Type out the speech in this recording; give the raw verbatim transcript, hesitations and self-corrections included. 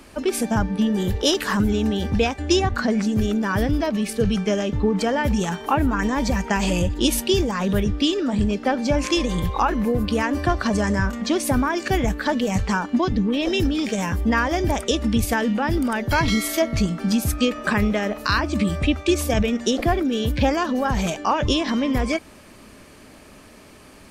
चौबीसवीं शताब्दी में एक हमले में बैक्टिया खलजी ने नालंदा विश्वविद्यालय को जला दिया और माना जाता है इसकी लाइब्रेरी तीन महीने तक जलती रही और वो ज्ञान का खजाना जो संभाल कर रखा गया था वो धुएं में मिल गया। नालंदा एक विशाल वन मठ का हिस्सा थी जिसके खंडर आज भी सत्तावन एकड़ में फैला हुआ है और ये हमें नजर